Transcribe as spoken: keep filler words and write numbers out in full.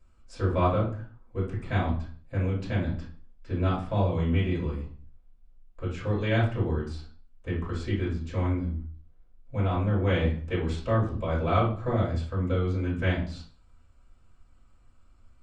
Servadac, with the count and lieutenant, did not follow immediately, but shortly afterwards they proceeded to join them. When on their way, they were startled by loud cries from those in advance.